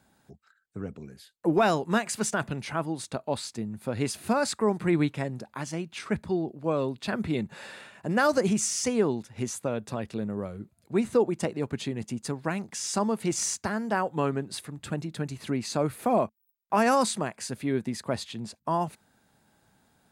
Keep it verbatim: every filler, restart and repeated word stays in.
the Red Bull is. Well, Max Verstappen travels to Austin for his first Grand Prix weekend as a triple world champion. And now that he's sealed his third title in a row, we thought we'd take the opportunity to rank some of his standout moments from twenty twenty-three so far. I asked Max a few of these questions after